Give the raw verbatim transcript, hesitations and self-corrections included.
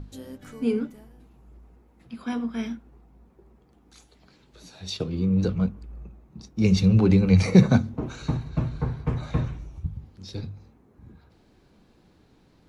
你呢？你坏不坏呀？小姨，你怎么阴晴不定的？你这。